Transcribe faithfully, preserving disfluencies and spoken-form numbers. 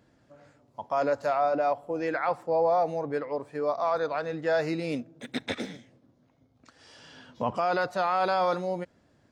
وقال تعالى: خذ العفو وأمر بالعرف وأعرض عن الجاهلين. وقال تعالى: والمؤمن